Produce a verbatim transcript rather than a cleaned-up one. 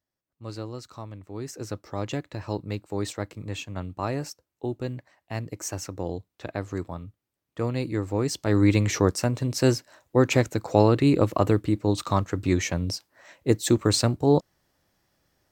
Mozilla's Common Voice is a project to help make voice recognition unbiased, open, and accessible to everyone. Donate your voice by reading short sentences or check the quality of other people's contributions. It's super simple